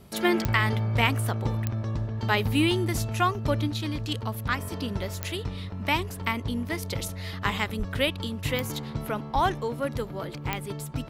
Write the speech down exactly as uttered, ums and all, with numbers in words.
and bank support. By viewing the strong potentiality of I C T industry, banks and investors are having great interest from all over the world as it's become